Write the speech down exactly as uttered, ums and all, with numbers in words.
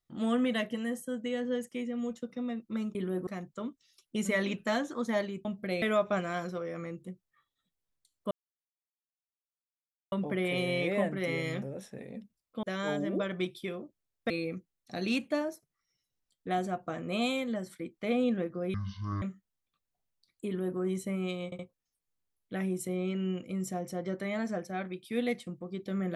Amor, mira que en estos días, sabes que hice mucho que me, me y luego canto. Hice Ujú. alitas, o sea, alitas compré, pero apanadas, obviamente. Ok, Compré, compré entiendo, sí. alitas en Uh, barbecue, eh, alitas, las apané, las frité y luego, hi- y luego hice, las hice en, en salsa. Ya tenía la salsa barbecue y le eché un poquito de melado.